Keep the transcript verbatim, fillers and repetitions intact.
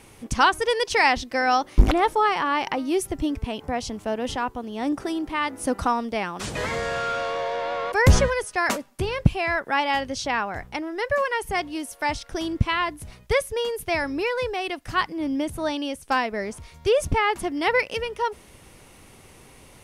and toss it in the trash, girl. And F Y I, I used the pink paintbrush in Photoshop on the unclean pad, so calm down. First, you want to start with damp hair right out of the shower. And remember when I said use fresh, clean pads? This means they are merely made of cotton and miscellaneous fibers. These pads have never even come